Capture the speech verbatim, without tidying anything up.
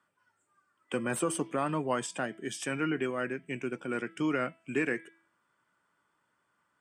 The mezzo-soprano voice type is generally divided into the coloratura, lyric.